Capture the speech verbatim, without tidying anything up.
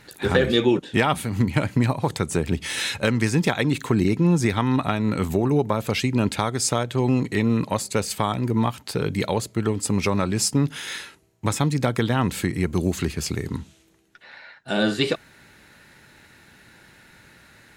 Gefällt mir gut. Ja, mir, mir auch tatsächlich. Ähm, wir sind ja eigentlich Kollegen. Sie haben ein Volo bei verschiedenen Tageszeitungen in Ostwestfalen gemacht, die Ausbildung zum Journalisten. Was haben Sie da gelernt für Ihr berufliches Leben? Äh, sich